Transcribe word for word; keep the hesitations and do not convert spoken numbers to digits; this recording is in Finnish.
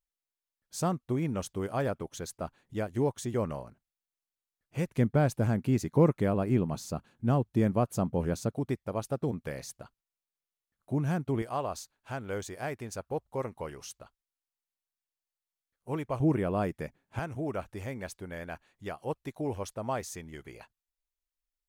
Santtu innostui ajatuksesta ja juoksi jonoon. Hetken päästä hän kiisi korkealla ilmassa, nauttien vatsanpohjassa kutittavasta tunteesta. Kun hän tuli alas, hän löysi äitinsä popcorn-kojusta. Olipa hurja laite, hän huudahti hengästyneenä ja otti kulhosta maissinjyviä.